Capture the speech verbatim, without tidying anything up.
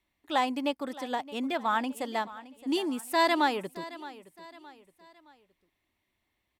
ക്ലയന്റിനെക്കുറിച്ചുള്ള എന്റെ വാർണിംഗ്സ് എല്ലാം നീ നിസ്സാരമായി എടുത്തു.